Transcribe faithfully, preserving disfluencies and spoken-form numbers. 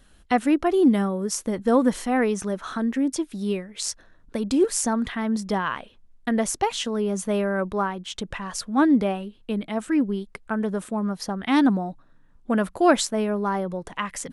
Everybody knows that though the fairies live hundreds of years, they do sometimes die, and especially as they are obliged to pass one day in every week under the form of some animal, when of course they are liable to accidents.